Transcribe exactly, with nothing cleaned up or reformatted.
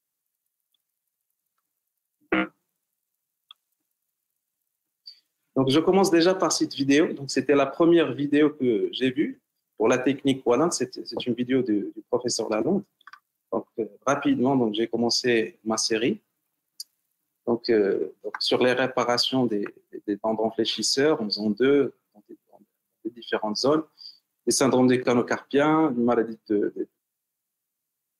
Donc, je commence déjà par cette vidéo. Donc, c'était la première vidéo que j'ai vue pour la technique Poilâne. C'est une vidéo de, du professeur Lalonde. Donc, euh, rapidement, donc j'ai commencé ma série. Donc, euh, donc, sur les réparations des, des tendons fléchisseurs en faisant deux dans des, dans des différentes zones. Les syndromes des canocarpiens, une maladie de, de